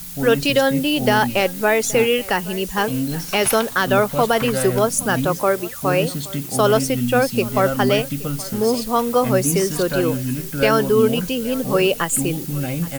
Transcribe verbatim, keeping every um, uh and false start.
প্ৰতিদ্বন্দ্বী দ্য এডভাৰ্চেৰীৰ কাহিনীভাগ এজন আদৰ্শবাদী যুৱ স্নাতকৰ বিষয়ে চলচ্চিত্ৰৰ শেষৰ ফালে মোহভংগ হৈছিল যদিও তেওঁ দুৰ্নীতিহীন হৈয়ে আছিল।